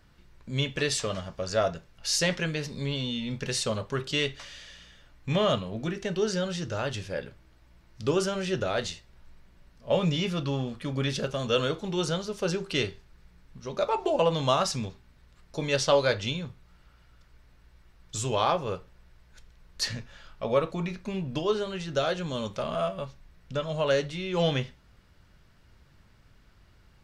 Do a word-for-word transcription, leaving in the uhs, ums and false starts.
me impressiona, rapaziada. Sempre me, me impressiona, porque, mano, o guri tem doze anos de idade, velho. doze anos de idade. Olha o nível do que o guri já tá andando. Eu com doze anos eu fazia o quê? Jogava bola no máximo. Comia salgadinho. Zoava. Agora o guri com doze anos de idade, mano, tá dando um rolê de homem.